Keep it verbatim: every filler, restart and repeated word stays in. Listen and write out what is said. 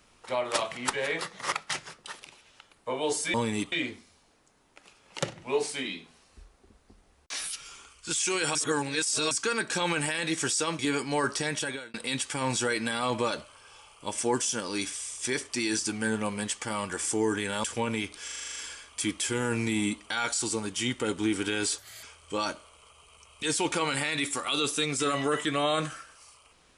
got it off eBay. But we'll see. Only need. We'll see. Just show you how it's, it's gonna come in handy for some. Give it more attention. I got an inch pounds right now, but unfortunately fifty is the minimum inch pound, or forty, and I'm twenty to turn the axles on the Jeep, I believe it is. But this will come in handy for other things that I'm working on.